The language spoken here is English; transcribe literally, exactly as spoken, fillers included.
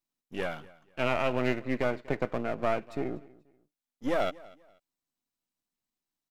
Yeah. And I, I wondered if you guys picked up on that vibe too. Yeah.